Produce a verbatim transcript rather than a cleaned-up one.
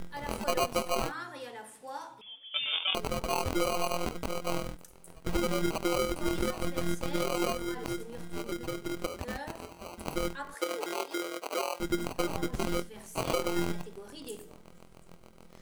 à la fois dans l'histoire et à la fois après le verset, la catégorie des lois.